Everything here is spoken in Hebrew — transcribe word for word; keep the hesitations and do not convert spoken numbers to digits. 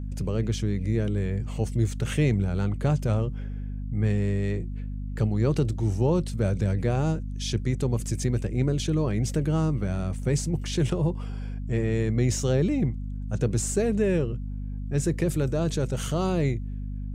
ברגע שהוא הגיע לחוף מבטחים, לאלן קטר, מכמויות התגובות והדאגה שפתאום מפציצים את האימייל שלו, האינסטגרם והפייסבוק שלו, אה, מישראלים. אתה בסדר? איזה כיף לדעת שאתה חי.